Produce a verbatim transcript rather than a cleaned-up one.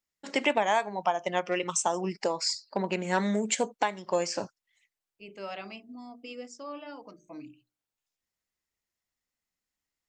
estoy preparada como para tener problemas adultos, como que me da mucho pánico eso. ¿Y tú ahora mismo vives sola o con tu familia?